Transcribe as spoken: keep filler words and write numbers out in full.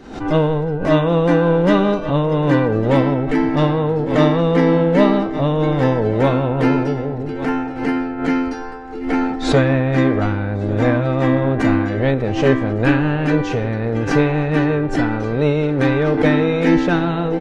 Oh, oh, oh, oh, oh, oh, oh, oh, oh. 虽然留在原点十分难全，天堂里没有悲伤。